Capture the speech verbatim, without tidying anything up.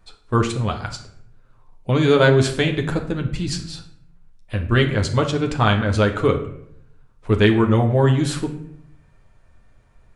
first and last, only that I was fain to cut them in pieces, and bring as much at a time as I could, for they were no more useful